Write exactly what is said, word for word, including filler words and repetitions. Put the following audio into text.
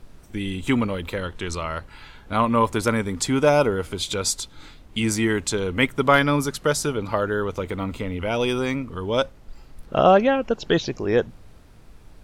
the humanoid characters are. And I don't know if there's anything to that, or if it's just easier to make the binomes expressive and harder with like an Uncanny Valley thing, or what? Uh, yeah, that's basically it.